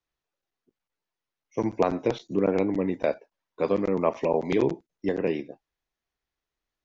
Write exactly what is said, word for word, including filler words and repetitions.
Són plantes d'una gran humanitat, que donen una flor humil i agraïda.